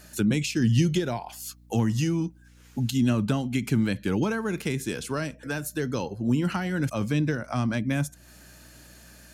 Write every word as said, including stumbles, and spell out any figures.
to make sure you get off or you, you know, don't get convicted or whatever the case is, right? That's their goal. When you're hiring a vendor, um, Agnès,